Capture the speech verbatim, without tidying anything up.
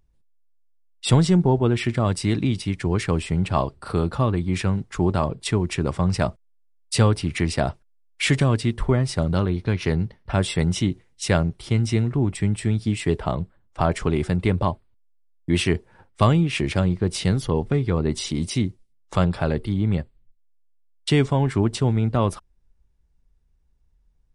雄心勃勃的施肇基立即着手寻找可靠的医生主导救治的方向。焦急之下，施肇基突然想到了一个人，他旋即向天津陆军军医学堂发出了一份电报。于是防疫史上一个前所未有的奇迹翻开了第一面。这封如救命稻草